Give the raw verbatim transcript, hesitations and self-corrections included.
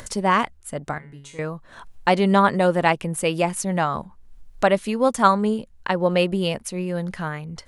To that, said Barnaby True, I do not know that I can say yes or no, but if you will tell me, I will maybe answer you in kind.